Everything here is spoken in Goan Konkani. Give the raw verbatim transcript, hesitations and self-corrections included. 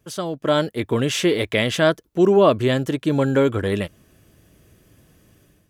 वर्सां उपरांत एकुणीसशें एक्यायशांत पूर्व अभियांत्रिकी मंडळ घडयलें.